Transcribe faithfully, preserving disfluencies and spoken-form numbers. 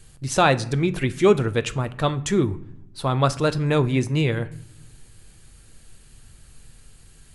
Besides, Dmitri Fyodorovich might come too, so I must let him know he is near.